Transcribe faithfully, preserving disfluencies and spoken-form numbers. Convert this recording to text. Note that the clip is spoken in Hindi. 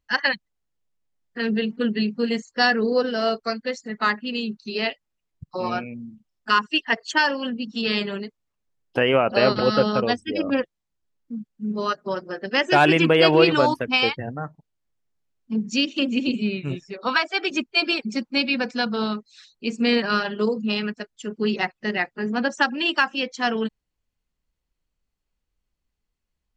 बिल्कुल बिल्कुल, इसका रोल अ, पंकज त्रिपाठी ने किया है। और हम्म। काफी अच्छा रोल भी किया है इन्होंने। सही बात है, बहुत अच्छा आ, रोल वैसे भी किया। मैं- बहुत बहुत बहुत वैसे इसमें स्टालिन भैया जितने वो भी ही बन लोग सकते हैं। थे, है ना। जी जी जी जी जी, और वैसे भी जितने भी जितने भी मतलब अ, इसमें अ, लोग हैं, मतलब जो कोई एक्टर एक्ट्रेस, मतलब सबने ही काफी अच्छा रोल